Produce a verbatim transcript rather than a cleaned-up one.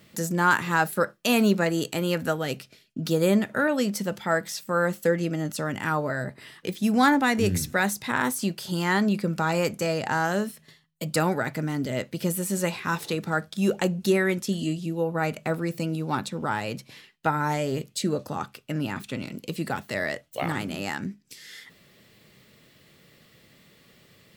does not have for anybody any of the like get in early to the parks for thirty minutes or an hour. If you want to buy the mm. express pass, you can. You can buy it day of. I don't recommend it because this is a half day park. You, I guarantee you, you will ride everything you want to ride by two o'clock in the afternoon if you got there at wow. nine a.m.